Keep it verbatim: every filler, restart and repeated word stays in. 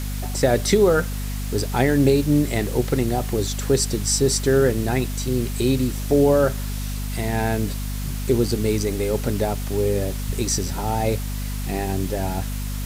uh, tour was Iron Maiden, and opening up was Twisted Sister in nineteen eighty-four, and it was amazing. They opened up with Aces High, and uh,